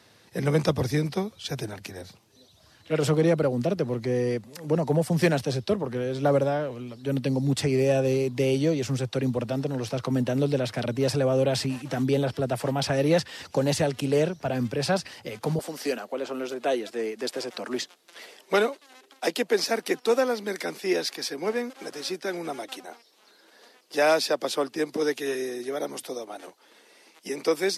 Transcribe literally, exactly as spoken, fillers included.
el noventa por ciento se hace en alquiler. Claro, eso quería preguntarte, porque, bueno, ¿cómo funciona este sector? Porque es la verdad, yo no tengo mucha idea de, de ello y es un sector importante, nos lo estás comentando, el de las carretillas elevadoras y, y también las plataformas aéreas con ese alquiler para empresas. Eh, ¿Cómo funciona? ¿Cuáles son los detalles de, de este sector, Luis? Bueno, hay que pensar que todas las mercancías que se mueven necesitan una máquina. Ya se ha pasado el tiempo de que lleváramos todo a mano. Y entonces